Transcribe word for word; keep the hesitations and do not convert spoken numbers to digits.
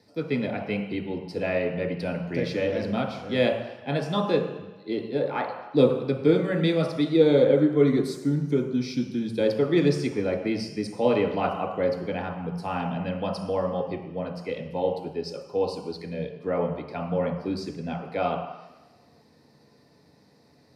The thing that I think people today maybe don't appreciate as much. Yeah. yeah. And it's not that it, I look, the boomer in me wants to be, yeah, everybody gets spoon fed this shit these days. But realistically, like these these quality of life upgrades were going to happen with time. And then once more and more people wanted to get involved with this, of course, it was going to grow and become more inclusive in that regard.